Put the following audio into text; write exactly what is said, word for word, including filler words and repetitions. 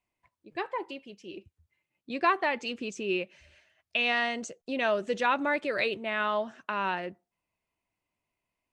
you got that D P T. You got that D P T. And, you know, the job market right now, uh,